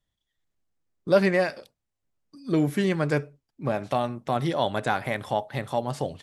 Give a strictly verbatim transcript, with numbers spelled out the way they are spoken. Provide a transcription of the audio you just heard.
แล้วทีเนี้ยลูฟี่มันจะเหมือนตอนตอนที่ออกมาจากแฮนค็อกแฮนค็อกมาส่ง